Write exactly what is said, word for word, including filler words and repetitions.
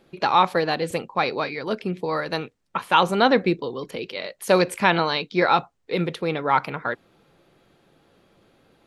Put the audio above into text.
the offer that isn't quite what you're looking for, then a thousand other people will take it. So it's kind of like you're up in between a rock and a hard.